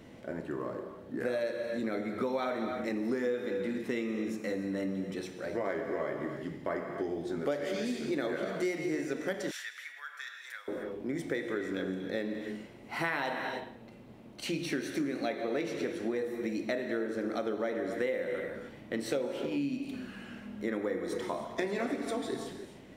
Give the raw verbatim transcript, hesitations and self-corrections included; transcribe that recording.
I think you're right. Yeah. That, you know, you go out and, and live and do things, and then you just write. Right, right. You, you bite bulls in the but face. But he, you know, yeah. he did his apprenticeship. He worked at, you know, newspapers and everything, and had teacher-student-like relationships with the editors and other writers there. And so he, in a way, was taught. And you know, I think it's also, it's,